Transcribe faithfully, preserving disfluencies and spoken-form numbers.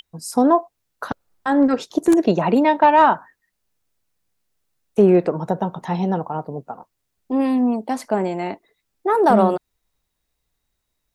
その感情を引き続きやりながらっていうとまたなんか大変なのかなと思ったの。うん、確かにね。なんだろうな。うん